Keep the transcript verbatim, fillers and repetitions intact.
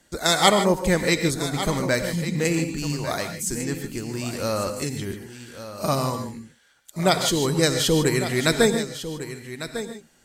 I, I don't know if Cam Akers is going to be coming back. He may be like significantly uh, injured. Um, I'm not sure. He has a shoulder injury, and I think